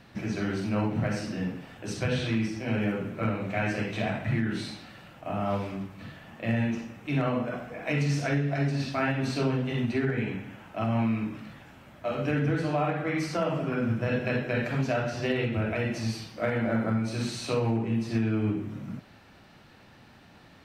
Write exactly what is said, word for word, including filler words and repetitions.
because there is no precedent, especially you know, uh, guys like Jack Pierce. Um, and you know, I just I, I just find him so endearing. Um, uh, there, there's a lot of great stuff that that, that, that comes out today, but I just I, I'm just so into